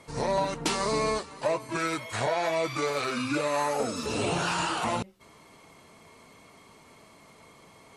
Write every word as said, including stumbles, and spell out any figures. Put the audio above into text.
Harder, a bit harder, yo.